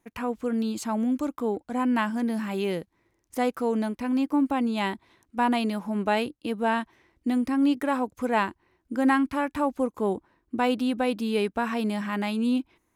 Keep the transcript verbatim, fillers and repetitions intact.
थावफोरनि सावमुंफोरखौ रान्ना होनो हायो, जायखौ नोंथांनि कम्पानीया बानायनो हमबाय एबा नोंथांनि ग्राहकफोरा गोनांथार थावफोरखौ बायदि बायदियै बाहायनो हानायनि